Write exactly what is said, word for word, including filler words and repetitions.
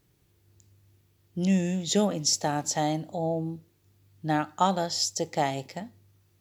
nu zo in staat zijn om naar alles te kijken